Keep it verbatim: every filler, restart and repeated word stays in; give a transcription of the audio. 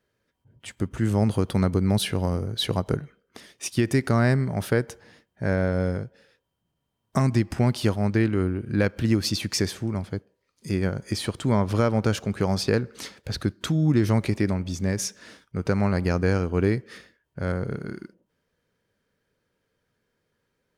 tu peux plus vendre ton abonnement sur, euh, sur Apple. Ce qui était quand même, en fait, euh, un des points qui rendait le, l'appli aussi successful, en fait. Et, euh, et surtout un vrai avantage concurrentiel, parce que tous les gens qui étaient dans le business, notamment Lagardère et Relais, euh,